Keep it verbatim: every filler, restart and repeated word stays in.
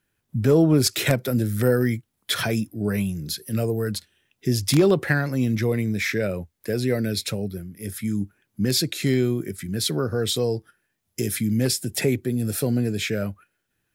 Bill was kept under very tight reins. In other words, his deal apparently in joining the show, Desi Arnaz told him, if you miss a cue, if you miss a rehearsal, if you miss the taping and the filming of the show,